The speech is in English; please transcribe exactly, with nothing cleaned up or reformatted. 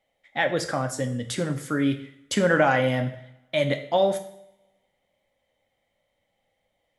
at Wisconsin, the two hundred free, two hundred I M, and all